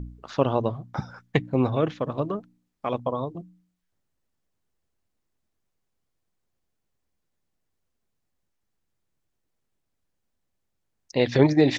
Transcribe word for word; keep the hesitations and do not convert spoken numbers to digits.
فرهضة. نهار فرهضة على فرهضة. هي الفوانيس دي